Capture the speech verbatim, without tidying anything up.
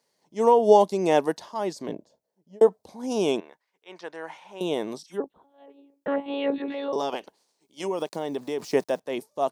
You're a walking advertisement. You're playing into their hands. You're love it. You are the kind of dipshit that they fuck